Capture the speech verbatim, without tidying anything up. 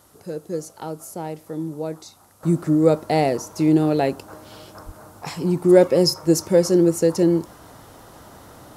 purpose outside from what you grew up as? Do you know, like, you grew up as this person with certain